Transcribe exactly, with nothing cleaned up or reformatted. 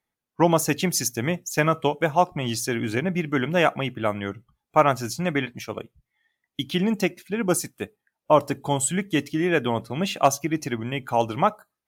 Roma seçim sistemi, senato ve halk meclisleri üzerine bir bölümde yapmayı planlıyorum. Parantez içinde belirtmiş olayım. İkilinin teklifleri basitti. Artık konsüllük yetkiliyle donatılmış askeri tribünleri kaldırmak